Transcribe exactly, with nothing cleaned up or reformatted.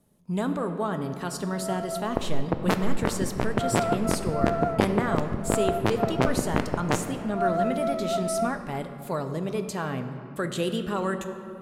Number one in customer satisfaction with mattresses purchased in-store. And now, save fifty percent on the Sleep Number limited edition smart bed for a limited time. For J D Power